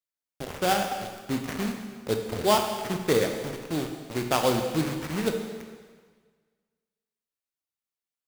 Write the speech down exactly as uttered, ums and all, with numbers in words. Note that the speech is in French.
Pour ça, j'écris euh, trois critères pour des paroles positives.